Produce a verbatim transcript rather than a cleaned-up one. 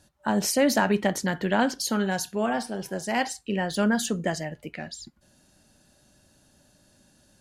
Els seus hàbitats naturals són les vores dels deserts i les zones subdesèrtiques.